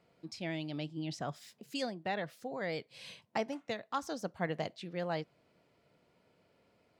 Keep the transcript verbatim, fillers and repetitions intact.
volunteering and making yourself feeling better for it, I think there also is a part of that you realize